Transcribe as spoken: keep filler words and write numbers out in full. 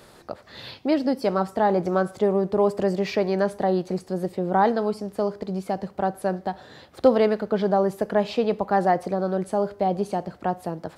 Между тем, Австралия демонстрирует рост разрешений на строительство за февраль на восемь целых три десятых процента, в то время как ожидалось сокращение показателя на ноль целых пять десятых процента.